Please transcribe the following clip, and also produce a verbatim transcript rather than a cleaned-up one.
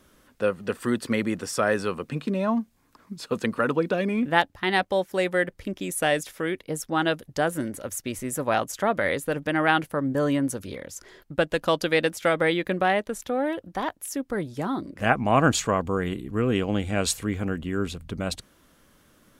The the fruit's maybe the size of a pinky nail, so it's incredibly tiny. That pineapple-flavored pinky-sized fruit is one of dozens of species of wild strawberries that have been around for millions of years. But the cultivated strawberry you can buy at the store, that's super young. That modern strawberry really only has three hundred years of domestic.